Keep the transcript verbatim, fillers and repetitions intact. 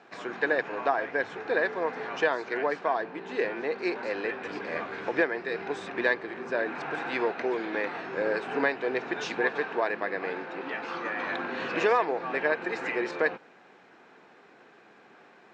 Sul telefono, da e verso il telefono c'è anche wifi, B G N e L T E. Ovviamente è possibile anche utilizzare il dispositivo come eh, strumento N F C per effettuare pagamenti. Dicevamo le caratteristiche rispetto